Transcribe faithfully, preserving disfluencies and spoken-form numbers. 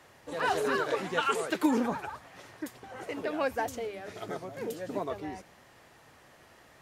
Azt a kurva! Szerintem hozzá se ér. Van a kéz.